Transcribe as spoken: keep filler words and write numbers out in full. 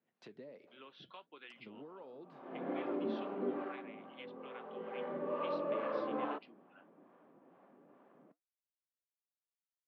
Today, lo scopo del gioco è quello di soccorrere gli esploratori dispersi nella giungla.